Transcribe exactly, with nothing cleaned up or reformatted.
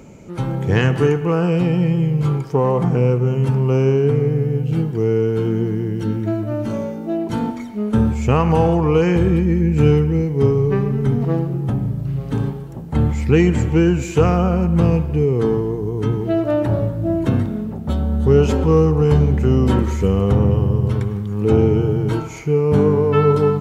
Can't be blamed for having lazy ways. Some old lazy river sleeps beside my door, whispering to sunlit shore.